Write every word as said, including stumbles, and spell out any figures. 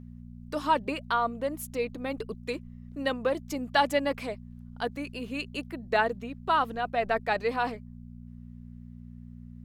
ਤੁਹਾਡੇ ਆਮਦਨ ਸਟੇਟਮੈਂਟ ਉੱਤੇ ਨੰਬਰ ਚਿੰਤਾਜਨਕ ਹੈ, ਅਤੇ ਇਹ ਇੱਕ ਡਰ ਦੀ ਭਾਵਨਾ ਪੈਦਾ ਕਰ ਰਿਹਾ ਹੈ।